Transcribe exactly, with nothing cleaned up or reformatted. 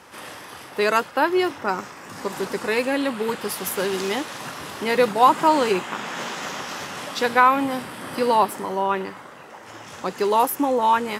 Tai yra ta vieta, kur tu tikrai gali būti su savimi neribotą laiką. Čia gauni tylos malonę. O tylos malonė